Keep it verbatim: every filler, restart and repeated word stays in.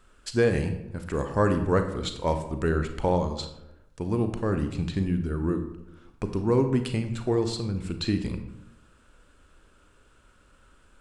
Staying, after a hearty breakfast off the bear's paws, the little party continued their route, but the road became toilsome and fatiguing.